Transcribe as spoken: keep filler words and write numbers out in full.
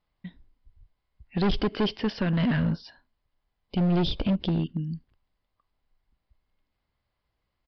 richtet sich zur Sonne aus, dem Licht entgegen.